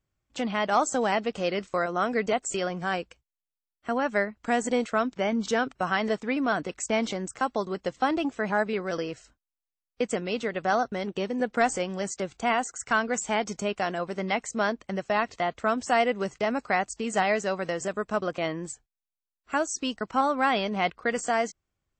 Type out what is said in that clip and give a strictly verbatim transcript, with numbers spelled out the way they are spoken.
Chin had also advocated for a longer debt ceiling hike. However, President Trump then jumped behind the three-month extensions coupled with the funding for Harvey relief. It's a major development given the pressing list of tasks Congress had to take on over the next month, and the fact that Trump sided with Democrats' desires over those of Republicans. House Speaker Paul Ryan had criticized